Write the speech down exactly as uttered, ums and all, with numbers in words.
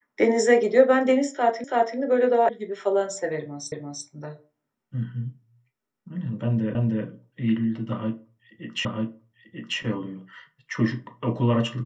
Denize gidiyor. Ben deniz tatili tatilini böyle daha gibi falan severim aslında. Hı hı. Aynen ben de ben de eylülde daha, eee, daha, eee, şey oluyor. Çocuk okullar açıldık